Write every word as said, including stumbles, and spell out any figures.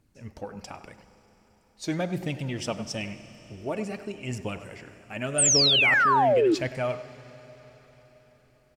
Important topic. So you might be thinking to yourself and saying, what exactly is blood pressure? I know that I go to the doctor and get it checked out.